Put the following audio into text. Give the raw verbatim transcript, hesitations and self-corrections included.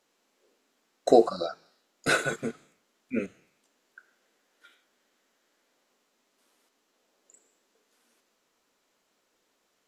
効果が。うん。